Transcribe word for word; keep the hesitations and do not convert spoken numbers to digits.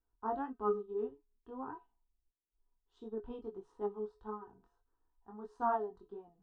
I don't bother you, do I?" She repeated this several times, and was silent again.